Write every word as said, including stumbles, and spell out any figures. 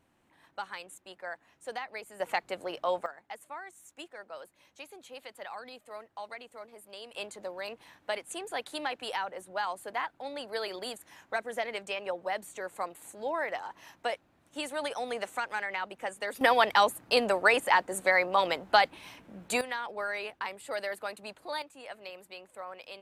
behind Speaker, so that race is effectively over. As far as Speaker goes, Jason Chaffetz had already thrown already thrown his name into the ring, but it seems like he might be out as well. So that only really leaves Representative Daniel Webster from Florida. But he's really only the front runner now because there's no one else in the race at this very moment. But do not worry, I'm sure there's going to be plenty of names being thrown in.